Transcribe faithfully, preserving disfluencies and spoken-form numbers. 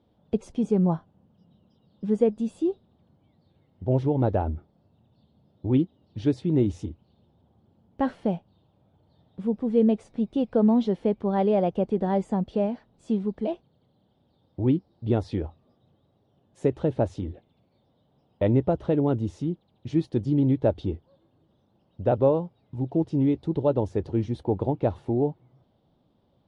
Excusez-moi. Vous êtes d'ici? Bonjour madame. Oui, je suis né ici. Parfait. Vous pouvez m'expliquer comment je fais pour aller à la cathédrale Saint-Pierre, s'il vous plaît? Oui, bien sûr. C'est très facile. Elle n'est pas très loin d'ici, juste dix minutes à pied. D'abord, vous continuez tout droit dans cette rue jusqu'au grand carrefour.